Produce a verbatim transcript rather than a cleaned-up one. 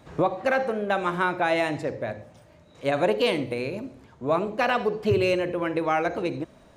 వక్రతుండ మహాకాయ అని చెప్పారు. ఎవరికి అంటే వంకర బుద్ధి లేనటువంటి వాళ్లకు విఘ్న